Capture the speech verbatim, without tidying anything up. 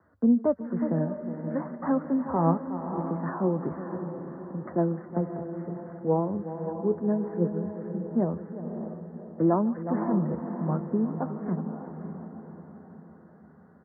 In Bedfordshire, Westpelton Park, which is a holdis, enclosed by ditches, walls, woodlands, rivers, and hills, belongs to Henrik Marquis of Kent.